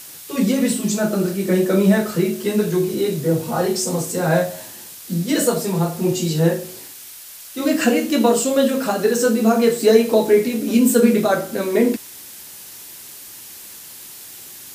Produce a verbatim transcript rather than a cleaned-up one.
तो ये भी सूचना तंत्र की कहीं कमी है। खरीद केंद्र जो कि एक व्यवहारिक समस्या है, ये सबसे महत्वपूर्ण चीज है, क्योंकि खरीद के वर्षों में जो खाद्य रसद विभाग, एफसीआई, कोऑपरेटिव, इन सभी डिपार्टमेंट